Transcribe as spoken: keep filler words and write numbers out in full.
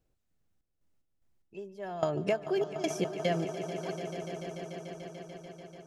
えじゃあ逆にですよ。じゃあ